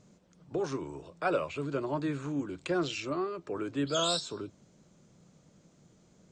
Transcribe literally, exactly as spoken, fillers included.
Bonjour. Alors, je vous donne rendez-vous le quinze juin pour le débat sur le